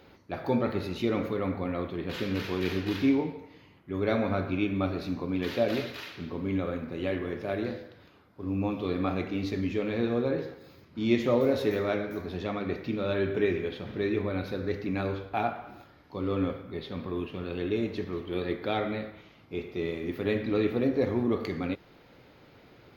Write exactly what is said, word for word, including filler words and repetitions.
Las compras que se hicieron fueron con la autorización del Poder Ejecutivo. Logramos adquirir más de cinco mil hectáreas, cinco mil noventa y algo hectáreas, por un monto de más de quince millones de dólares. Y eso ahora se le va a lo que se llama el destino a dar el predio. Esos predios van a ser destinados a colonos que son productores de leche, productores de carne, este, diferentes, los diferentes rubros que manejan.